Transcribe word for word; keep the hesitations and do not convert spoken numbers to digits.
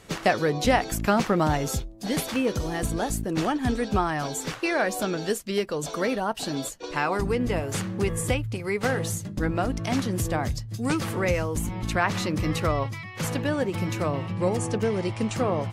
that rejects compromise. This vehicle has less than one hundred miles. Here are some of this vehicle's great options: power windows with safety reverse, remote engine start, roof rails, traction control, stability control, roll stability control,